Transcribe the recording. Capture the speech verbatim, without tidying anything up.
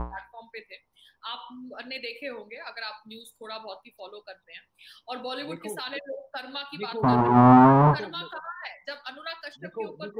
Platform पे थे, आपने देखे होंगे अगर आप न्यूज थोड़ा बहुत ही फॉलो करते हैं। और बॉलीवुड के सारे लोग कर्मा की बात कर रहे हैं, कर्मा कहाँ है? जब अनुराग कश्यप के ऊपर